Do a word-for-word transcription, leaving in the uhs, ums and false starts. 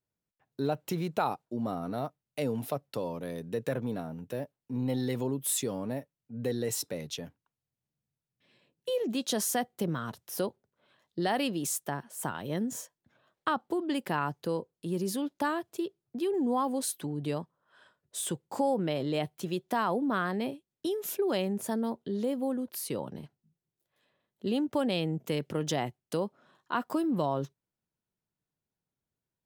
L'attività umana è un fattore determinante nell'evoluzione delle specie. Il diciassette marzo la rivista Science ha pubblicato i risultati di un nuovo studio su come le attività umane influenzano l'evoluzione. L'imponente progetto ha coinvolto